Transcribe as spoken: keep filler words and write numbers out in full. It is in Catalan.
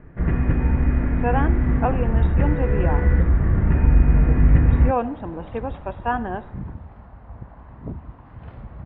Seran alineacions aviat. Les edificacions, amb les seves façanes,